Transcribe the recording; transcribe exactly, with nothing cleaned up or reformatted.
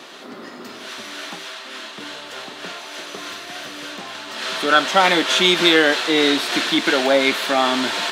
So what I'm trying to achieve here is to keep it away from